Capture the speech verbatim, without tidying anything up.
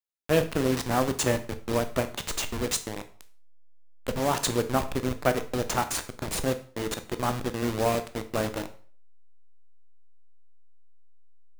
Hercules now returned with blood vengeance to Eurystheus, but the latter would not give him credit for the task for conservatives of demanding a reward with labour.